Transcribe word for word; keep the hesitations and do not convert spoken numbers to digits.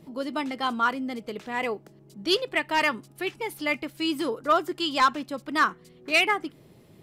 గుదిబండగా మారిందని తెలిపారు. దీని ప్రకారం ఫిట్నెస్ లెట్ ఫీజు రోజుకి యాభై చొప్పున ఏడాది